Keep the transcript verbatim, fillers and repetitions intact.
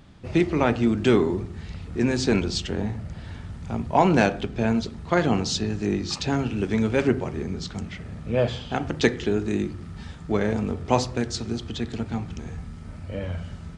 People like you do in this industry, um, on that depends, quite honestly, the standard of living of everybody in this country. Yes. And particularly the way and the prospects of this particular company. Yes.